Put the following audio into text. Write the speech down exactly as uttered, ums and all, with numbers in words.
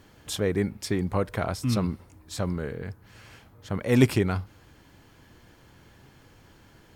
svagt ind til en podcast, mm. som, som, øh, som alle kender.